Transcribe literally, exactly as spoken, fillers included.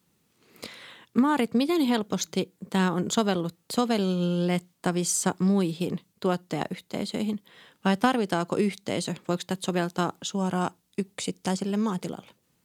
Maarit, miten helposti tämä on sovellettavissa muihin tuottajayhteisöihin vai tarvitaanko yhteisö? Voiko tätä soveltaa suoraan yksittäiselle maatilalle?